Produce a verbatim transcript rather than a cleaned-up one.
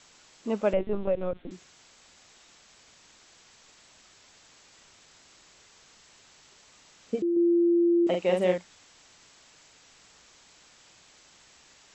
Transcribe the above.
Me parece un buen orden. Sí, hay que hacer